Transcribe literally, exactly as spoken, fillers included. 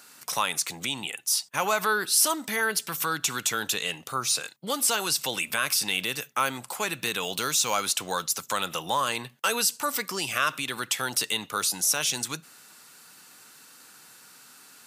client's convenience. However, some parents preferred to return to in-person. Once I was fully vaccinated, I'm quite a bit older, so I was towards the front of the line, I was perfectly happy to return to in-person sessions with